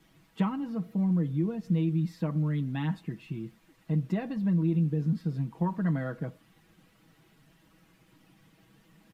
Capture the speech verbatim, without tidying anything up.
John is a former U S Navy submarine master chief, and Deb has been leading businesses in corporate America